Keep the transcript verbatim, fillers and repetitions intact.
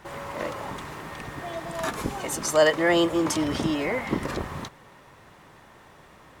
There we go. Okay, so just let it drain into here.